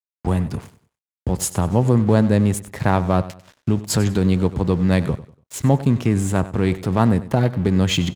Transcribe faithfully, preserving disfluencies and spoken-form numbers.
błędów. Podstawowym błędem jest krawat lub coś do niego podobnego. Smoking jest zaprojektowany tak, by nosić